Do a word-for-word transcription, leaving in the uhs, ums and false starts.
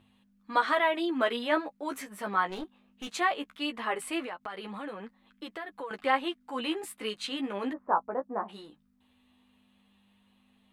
महाराणी मरियम उझ झमानी हिच्या इतकी धाडसी व्यापारी म्हणून इतर कोणत्याही कुलीन स्त्रीची नोंद सापडत नाही.